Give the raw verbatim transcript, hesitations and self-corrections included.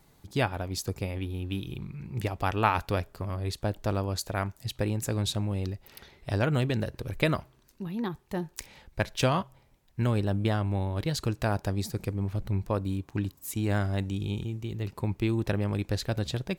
Chiara, visto che vi, vi, vi ha parlato, ecco, rispetto alla vostra esperienza con Samuele. E allora noi abbiamo detto, perché no? Why not? Perciò noi l'abbiamo riascoltata, visto che abbiamo fatto un po' di pulizia di, di, del computer, abbiamo ripescato certe